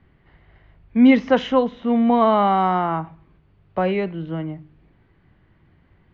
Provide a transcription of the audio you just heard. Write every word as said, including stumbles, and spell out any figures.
мир сошел с ума поет в зоне